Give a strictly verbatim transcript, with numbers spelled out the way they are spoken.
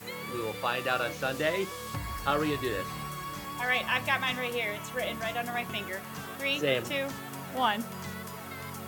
We will find out on Sunday. How are we gonna do this? All right, I've got mine right here. It's written right under my finger. Three, Same. two, one.